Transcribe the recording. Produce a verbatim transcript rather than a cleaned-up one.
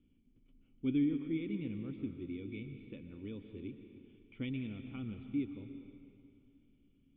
Whether you're creating an immersive video game set in a real city, training an autonomous vehicle,